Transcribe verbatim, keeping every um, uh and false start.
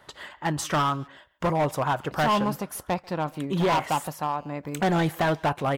and strong, but also have depression. It's almost expected of you to yes. have that facade, maybe. And I felt that, like,